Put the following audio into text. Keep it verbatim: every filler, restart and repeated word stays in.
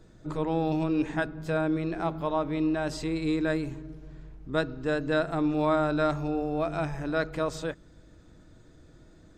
مكروه حتى من أقرب الناس إليه، بدد أمواله وأهلك صحته